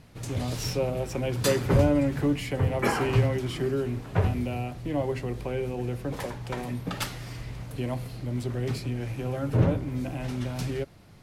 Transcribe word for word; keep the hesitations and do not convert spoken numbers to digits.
You know, it's uh, it's a nice break for them and Kuch. I mean, obviously, you know, he's a shooter, and, and uh, you know, I wish I would have played a little different, but um, you know, them's the breaks. You you learn from it, and and uh, you.